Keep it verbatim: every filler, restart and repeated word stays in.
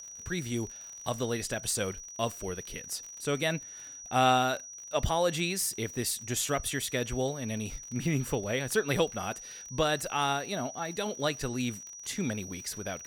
preview of the latest episode of For the Kids. So again, uh, apologies if this disrupts your schedule in any meaningful way. I certainly hope not. But, uh, you know, I don't like to leave too many weeks without